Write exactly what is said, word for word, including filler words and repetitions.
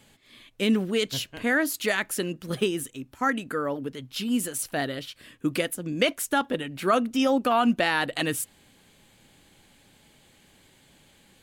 in which Paris Jackson plays a party girl with a Jesus fetish who gets mixed up in a drug deal gone bad and is